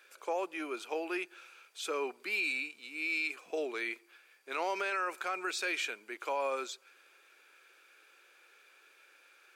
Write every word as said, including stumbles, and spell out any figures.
called you as holy, so be ye holy in all manner of conversation, because